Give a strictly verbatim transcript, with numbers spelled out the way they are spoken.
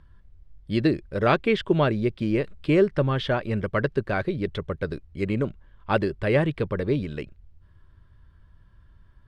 இது ராகேஷ் குமார் இயக்கிய கேல் தமாஷா என்ற படத்துக்காக இயற்றப்பட்டது, எனினும் அது தயாரிக்கப்படவே இல்லை.